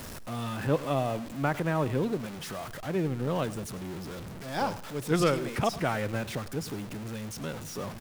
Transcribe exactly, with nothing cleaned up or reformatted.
uh, Hil- uh, McAnally Hilgeman truck. I didn't even realize that's what he was in. Yeah. So with there's a teammates. Cup guy in that truck this week in Zane Smith. So.